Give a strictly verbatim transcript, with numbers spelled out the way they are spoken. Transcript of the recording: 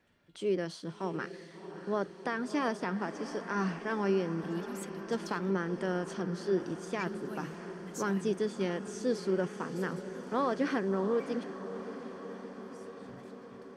剧的时候嘛，我当下的想法就是啊，让我远离这繁忙的城市一下子吧，忘记这些世俗的烦恼，然后我就很融入进